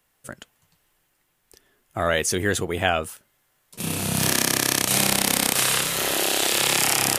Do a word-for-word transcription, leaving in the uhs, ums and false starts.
different. All right, so here's what we have.